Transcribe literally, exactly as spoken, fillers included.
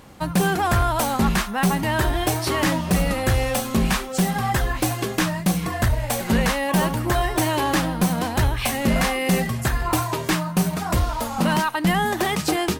معناها